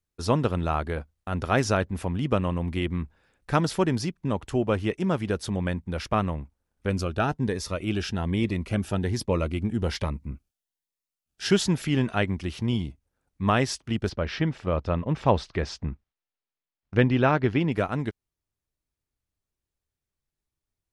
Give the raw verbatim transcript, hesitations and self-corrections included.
besonderen Lage, an drei Seiten vom Libanon umgeben, kam es vor dem siebten Oktober hier immer wieder zu Momenten der Spannung, wenn Soldaten der israelischen Armee den Kämpfern der Hisbollah gegenüberstanden. Schüssen fielen eigentlich nie, meist blieb es bei Schimpfwörtern und Faustgesten. Wenn die Lage weniger ange